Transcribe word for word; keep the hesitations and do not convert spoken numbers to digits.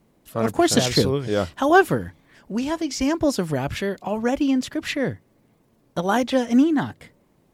one hundred percent. Of course it's Absolutely. true. Yeah. However, we have examples of rapture already in Scripture. Elijah and Enoch.